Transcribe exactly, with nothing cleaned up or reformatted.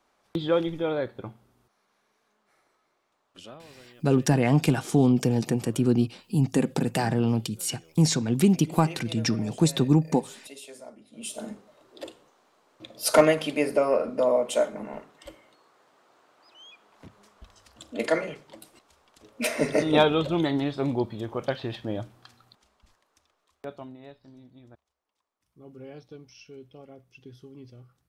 Idź do nich do elektro. Valutare anche la fonte nel tentativo di interpretare la notizia. Insomma, il ventiquattro di giugno questo gruppo z Kamenki biec do, do Czerno, no. Nie, Kamil? Ja rozumiem, nie jestem głupi, tylko tak się śmieję. Ja tam nie jestem i dziwne. Dobra, ja jestem przy torach, przy tych suwnicach.